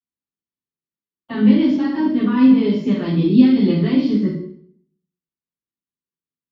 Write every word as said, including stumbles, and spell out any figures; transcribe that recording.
També destaca el treball de serralleria de les reixes de